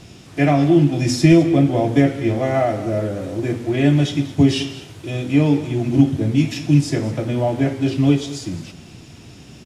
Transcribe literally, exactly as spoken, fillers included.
Era aluno do liceu quando o Alberto ia lá a, a ler poemas e depois ele e um grupo de amigos conheceram também o Alberto nas noites de Sines.